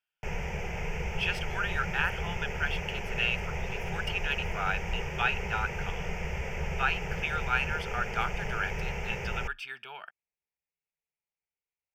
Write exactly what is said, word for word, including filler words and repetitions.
Just order your at-home impression kit today for only fourteen ninety-five at Byte dot com. Byte clear liners are doctor-directed and delivered to your door.